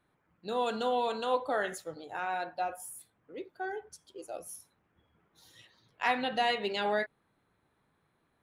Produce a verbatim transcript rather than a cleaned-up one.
No, no, no currents for me. Uh, that's Rip Current. Jesus. I'm not diving. I work